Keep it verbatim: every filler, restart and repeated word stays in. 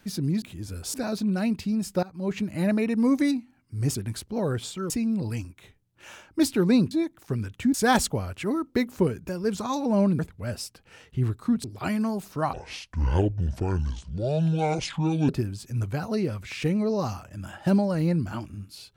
Piece of music is a two thousand nineteen stop-motion animated movie, Missing Explorer Servicing Link. Mister Link is from the two Sasquatch, or Bigfoot, that lives all alone in the Northwest. He recruits Lionel Frost to help him find his long-lost relatives in the valley of Shangri-La in the Himalayan mountains.